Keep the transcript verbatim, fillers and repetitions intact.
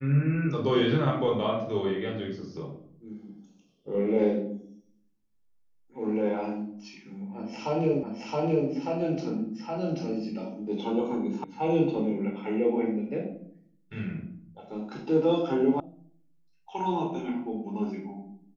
음, 너, 너 예전에 한번 나한테도 얘기한 적 있었어. 음, 원래, 원래 한, 지금 한 사 년, 한 사 년, 사 년 전, 사 년 전이지. 나 군대 전역한 게 사 년 전에 원래 가려고 했는데, 음, 약간 그때도 가려고 한- 코로나 때문에 한번 무너지고,